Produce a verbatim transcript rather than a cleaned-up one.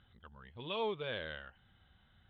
Montgomery. Hello there.